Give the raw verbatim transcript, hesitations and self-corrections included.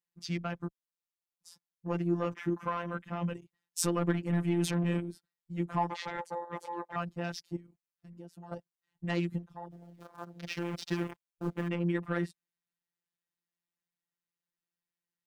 To you by whether you love true crime or comedy, celebrity interviews or news, you call the shots over at your podcast queue. And guess what? Now you can call them on your auto insurance too. With the name your price.